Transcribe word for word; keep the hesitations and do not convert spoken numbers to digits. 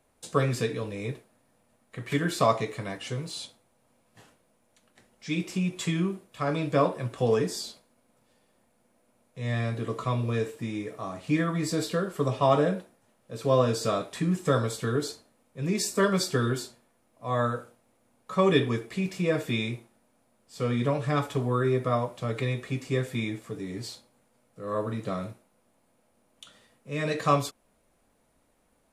springs that you'll need, computer socket connections, G T two timing belt and pulleys, and it'll come with the uh, heater resistor for the hot end, as well as uh, two thermistors. And these thermistors are coated with P T F E, so you don't have to worry about uh, getting P T F E for these. They're already done. And it comes